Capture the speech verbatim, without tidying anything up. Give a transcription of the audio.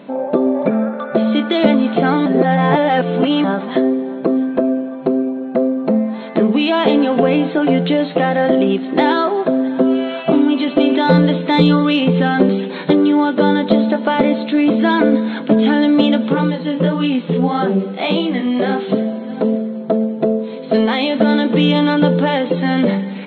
Is there any time left we have? And we are in your way, so you just gotta leave now. And we just need to understand your reasons, and you are gonna justify this treason by telling me the promises that we swore ain't enough. So now you're gonna be another person.